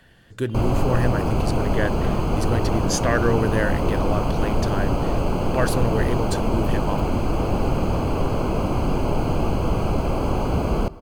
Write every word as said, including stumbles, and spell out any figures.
Good move for him. I think he's going to get he's going to be the starter over there and get a lot of playing time. Barcelona were able to move him on.